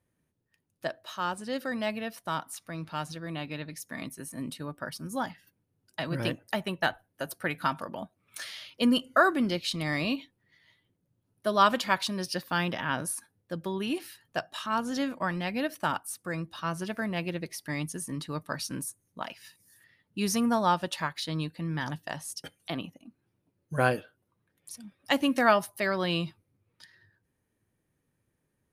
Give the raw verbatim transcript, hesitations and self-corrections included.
that positive or negative thoughts bring positive or negative experiences into a person's life. I would right. think, I think that that's pretty comparable. In the Urban Dictionary, the law of attraction is defined as the belief that positive or negative thoughts bring positive or negative experiences into a person's life. Using the law of attraction, you can manifest anything. Right. So I think they're all fairly